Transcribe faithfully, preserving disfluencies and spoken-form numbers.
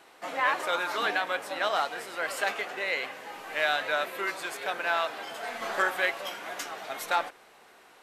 Yeah. So there's really not much to yell at. This is our second day, and uh, food's just coming out perfect. I'm stopping.